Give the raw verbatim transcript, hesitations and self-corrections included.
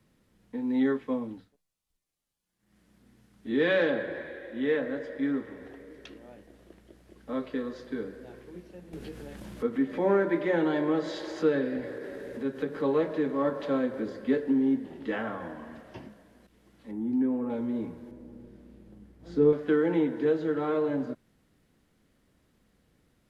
In the earphones. Yeah, yeah, that's beautiful. Okay, let's do it. But before I begin, I must say that the collective archetype is getting me down. And you know what I mean. So if there are any desert islands